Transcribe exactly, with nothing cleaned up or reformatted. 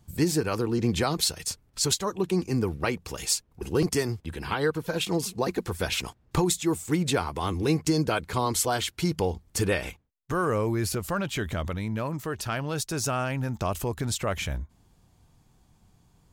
Visit other leading job sites. So start looking in the right place. With LinkedIn, you can hire professionals like a professional. Post your free job on linkedin dot com slash people today. Burrow is a furniture company known for timeless design and thoughtful construction.